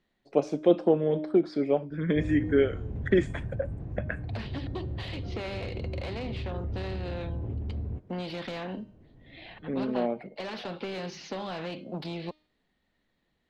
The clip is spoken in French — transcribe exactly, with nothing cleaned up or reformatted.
Bah, c'est pas trop mon truc, ce genre de musique de triste. C'est, elle est une chanteuse euh, nigériane. Après, Non, je- elle a chanté un son avec Givo.